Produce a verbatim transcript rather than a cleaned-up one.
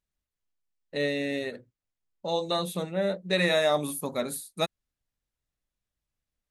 Ee, ondan sonra dereye ayağımızı sokarız.